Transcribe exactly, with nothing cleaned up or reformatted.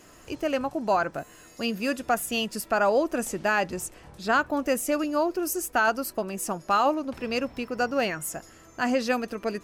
e Telêmaco Borba. O envio de pacientes para outras cidades já aconteceu em outros estados, como em São Paulo, no primeiro pico da doença. Na região metropolitana